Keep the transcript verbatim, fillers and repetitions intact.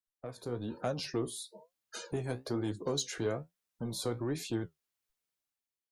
After the Anschluss, he had to leave Austria and sought refuge